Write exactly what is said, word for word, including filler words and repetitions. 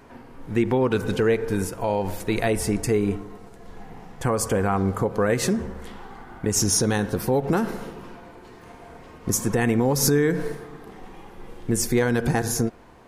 The board of the directors of the A C T Torres Strait Island Corporation, Missus Samantha Faulkner, Mister Danny Morsue, Miz Fiona Patterson,